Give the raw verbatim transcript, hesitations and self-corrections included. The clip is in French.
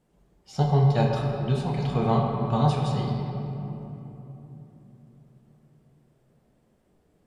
cinquante-quatre deux cent quatre-vingts Brin-sur-Seille